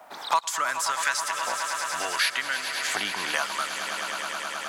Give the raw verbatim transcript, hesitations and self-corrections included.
Podfluencer Festival, wo Stimmen fliegen lernen.